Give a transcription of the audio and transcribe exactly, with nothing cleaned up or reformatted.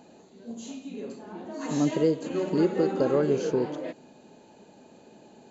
смотреть клипы король и шут